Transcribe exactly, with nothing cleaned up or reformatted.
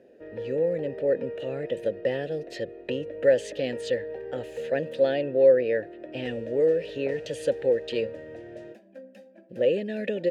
You're an important part of the battle to beat breast cancer, a frontline warrior, and we're here to support you. Leonardo